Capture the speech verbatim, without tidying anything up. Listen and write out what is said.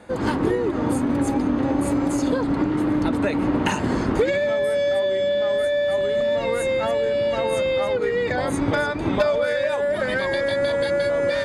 Abstek.